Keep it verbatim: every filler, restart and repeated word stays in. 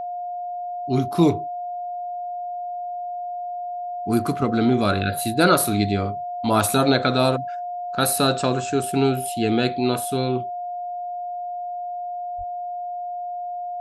Uyku. Uyku problemi var ya. Sizde nasıl gidiyor? Maaşlar ne kadar? Kaç saat çalışıyorsunuz? Yemek nasıl?